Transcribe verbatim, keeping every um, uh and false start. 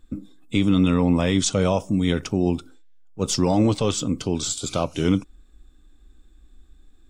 even in their own lives, how often we are told what's wrong with us and told us to stop doing it.